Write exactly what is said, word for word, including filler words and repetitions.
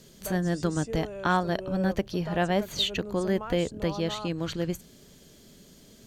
це не думати. Але вона такий гравець, що коли ти даєш їй можливість